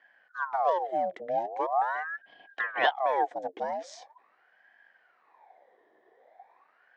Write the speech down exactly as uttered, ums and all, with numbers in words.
Maybe you could be a good man to help me for the place.